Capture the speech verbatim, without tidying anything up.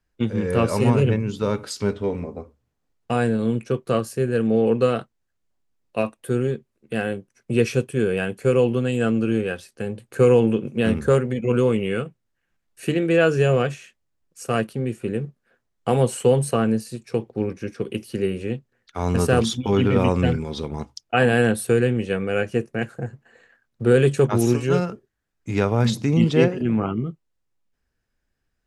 Hı hı, Ee, tavsiye ama ederim. henüz daha kısmet olmadı. Aynen, onu çok tavsiye ederim. O orada aktörü yani yaşatıyor. Yani kör olduğuna inandırıyor gerçekten. Kör oldu yani Hmm. kör bir rolü oynuyor. Film biraz yavaş, sakin bir film. Ama son sahnesi çok vurucu, çok etkileyici. Anladım. Mesela buz Spoiler gibi biten, almayayım o zaman. aynen aynen söylemeyeceğim, merak etme. Böyle çok vurucu Aslında yavaş bildiğin deyince film var mı?